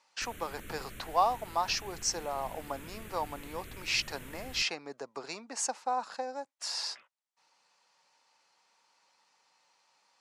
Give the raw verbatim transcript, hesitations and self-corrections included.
משהו ברפרטואר, משהו אצל האומנים והאומניות משתנה שהם מדברים בשפה אחרת?